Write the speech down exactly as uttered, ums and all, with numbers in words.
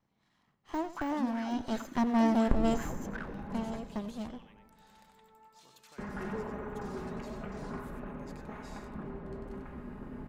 Hi there, it's Amanda Miss from here.